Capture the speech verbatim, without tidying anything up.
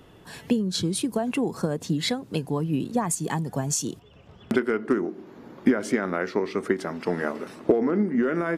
并持续关注和提升美国与亚细安的关系。这个对亚细安来说是非常重要的。我们原来